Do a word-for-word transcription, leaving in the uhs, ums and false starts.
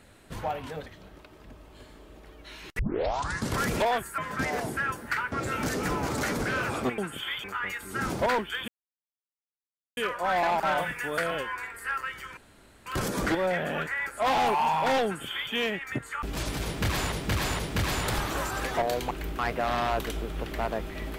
Squatting doing. Oh, oh shit! Oh, what? What? Oh, oh shit! Oh my god, this is pathetic.